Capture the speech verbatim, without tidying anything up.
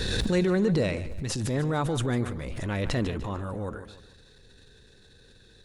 Later in the day, Missus Van Raffles rang for me, and I attended upon her orders.